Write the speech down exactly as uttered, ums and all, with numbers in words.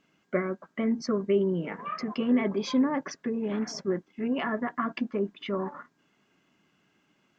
Pittsburgh, Pennsylvania, to gain additional experience with three other architecture